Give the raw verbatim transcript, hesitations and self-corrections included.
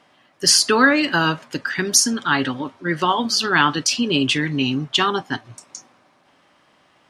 The story of "The Crimson Idol" revolves around a teenager named Jonathan.